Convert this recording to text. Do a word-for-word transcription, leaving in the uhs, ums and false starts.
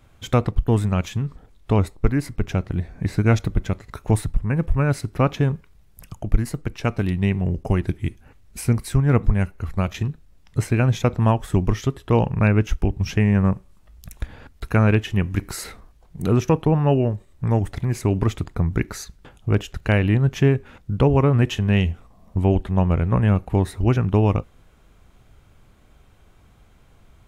нещата по този начин. Тоест, преди са печатали и сега ще печатат. Какво се променя? Променя се това, че ако преди са печатали и не е имало кой да ги санкционира по някакъв начин, а сега нещата малко се обръщат и то най-вече по отношение на така наречения брикс. Защото много, много страни се обръщат към брикс. Вече така или иначе, долара не че не е валута номер едно, няма какво да се лъжем, долара